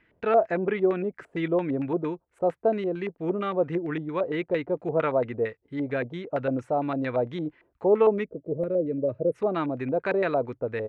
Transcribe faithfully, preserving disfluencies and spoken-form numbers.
Intraembryonic coelom ಎಂಬುದು ಸಸ್ತನಿಯಲ್ಲಿ ಪೂರ್ಣಾವಧಿ ಉಳಿಯುವ ಏಕೈಕ ಕುಹರವಾಗಿದೆ. ಹೀಗಾಗಿ ಅದನ್ನು ಸಾಮಾನ್ಯವಾಗಿ ಕೋಲೋಮಿಕ್ ಕುಹರ ಎಂಬ ಹ್ರಸ್ವನಾಮದಿಂದ ಕರೆಯಲಾಗುತ್ತದೆ.